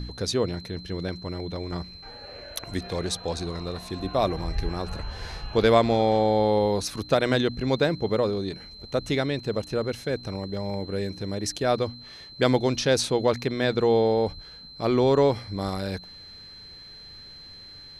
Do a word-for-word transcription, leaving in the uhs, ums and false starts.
Occasioni, anche nel primo tempo ne ha avuta una Vittorio Esposito che è andato a fil di palo, ma anche un'altra. Potevamo sfruttare meglio il primo tempo, però devo dire, tatticamente partita perfetta, non abbiamo praticamente mai rischiato. Abbiamo concesso qualche metro a loro, ma è...